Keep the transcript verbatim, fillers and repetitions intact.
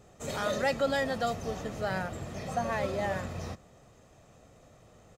Um, regular na daw po siya sa, sa Haya.